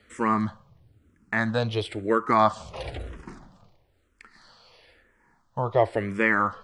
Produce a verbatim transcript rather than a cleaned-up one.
from, and then just work off, work off from there.